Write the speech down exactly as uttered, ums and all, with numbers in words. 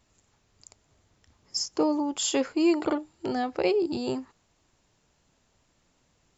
сто лучших игр на ви